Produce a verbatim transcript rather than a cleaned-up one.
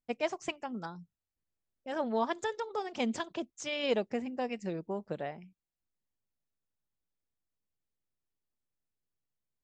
계속 생각나. 그래서 뭐 한 잔 정도는 괜찮겠지 이렇게 생각이 들고 그래.